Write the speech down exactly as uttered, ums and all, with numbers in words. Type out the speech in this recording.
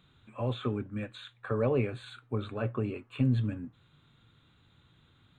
also admits Kerellius was likely a kinsman